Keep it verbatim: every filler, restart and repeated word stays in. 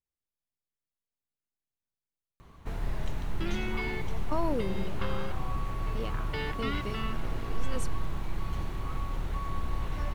Oh, yeah. Yeah. I think they